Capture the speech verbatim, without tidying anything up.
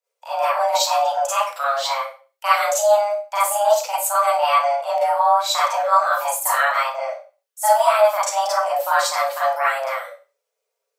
In der unbeständigen Tech-Branche garantieren, dass Sie nicht gezwungen werden, im Büro statt im Homeoffice zu arbeiten, sowie eine Vertretung im Vorstand von Grindr.